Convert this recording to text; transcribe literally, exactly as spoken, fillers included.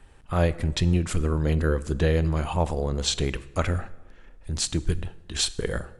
I continued for the remainder of the day in my hovel in a state of utter and stupid despair.